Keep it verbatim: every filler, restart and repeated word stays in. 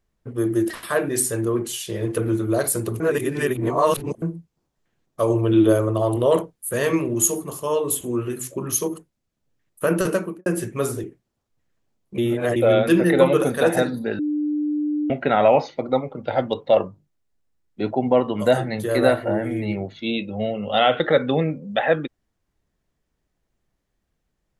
ب- بتحلي السندوتش، يعني انت بت- بالعكس انت بتقدر او من ال- من على النار، فاهم، وسخن خالص والرغيف كله سخن، فانت تاكل كده تتمزج. انت يعني من انت ضمن كده برضو ممكن الاكلات اللي تحب ال... ممكن على وصفك ده ممكن تحب الطرب. بيكون برضو مدهن يا كده فاهمني، لهوي. وفيه دهون، وانا على فكره الدهون بحب